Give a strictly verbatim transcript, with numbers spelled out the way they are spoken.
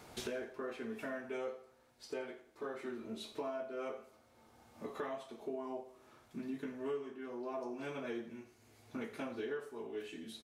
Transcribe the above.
Static pressure in the return duct, static pressure in the supply duct, across the coil. I mean, you can really do a lot of eliminating when it comes to airflow issues.